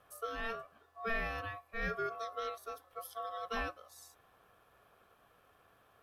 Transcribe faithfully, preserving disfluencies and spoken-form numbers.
Se barajaron diversas posibilidades.